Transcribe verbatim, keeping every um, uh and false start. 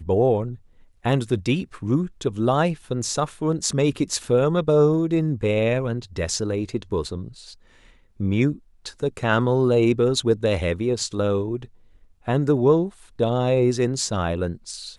born, and the deep root of life and sufferance make its firm abode in bare and desolated bosoms. Mute the camel labours with the heaviest load, and the wolf dies in silence